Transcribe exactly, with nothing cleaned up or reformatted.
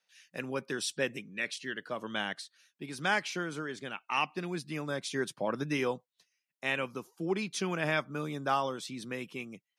and what they're spending next year to cover Max, because Max Scherzer is going to opt into his deal next year. It's part of the deal. And of the forty-two point five million dollars he's making